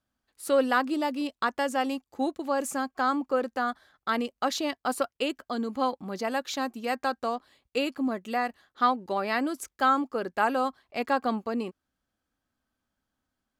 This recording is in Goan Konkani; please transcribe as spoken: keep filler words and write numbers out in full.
सो लागीं लागीं आतां जालीं खूब वर्सां काम करतां आनी अशें असो एक अनुभव म्हज्या लक्षांत येता तो एक म्हटल्यार हांव गोंयानूच काम करतालो एका कंपनीन